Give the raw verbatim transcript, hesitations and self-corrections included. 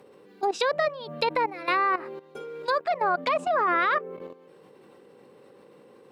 お外に行ってたなら僕のお菓子は？